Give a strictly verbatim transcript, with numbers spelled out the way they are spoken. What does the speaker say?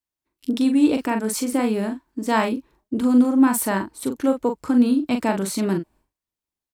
गिबि एकादशि जायो, जाय धनुरमासा शुक्ल पक्षनि एकादशिमोन।